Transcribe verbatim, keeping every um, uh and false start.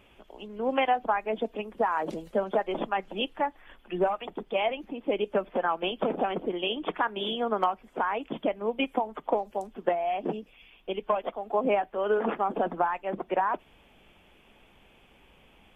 inúmeras vagas de aprendizagem. Então, já deixo uma dica para os jovens que querem se inserir profissionalmente. Esse é um excelente caminho no nosso site, que é nube ponto com ponto b r. Ele pode concorrer a todas as nossas vagas grátis.